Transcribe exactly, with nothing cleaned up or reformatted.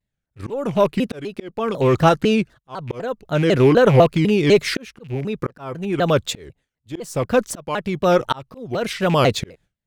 Road hockey તરીકે પણ ઓળખાતી આ બરફ અને રોલર હોકીની એક શુષ્ક ભૂમિ પ્રકારની રમત છે, જે સખત સપાટી પર આખું વર્ષ રમાય છે.